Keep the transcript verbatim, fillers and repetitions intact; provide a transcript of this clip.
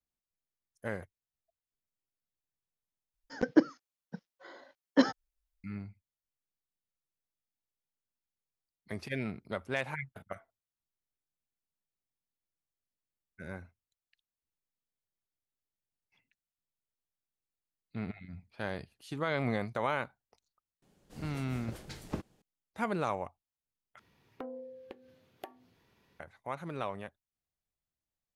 เอออืมอย่างเช่นแบบแร่ธาตุแบบเอออืมอืมใช่คิดว่ากันเหมือนกันแต่ว่าอืมถ้าเป็นเราอ่ะเพราะว่าถ้าเป็นเราเนี้ย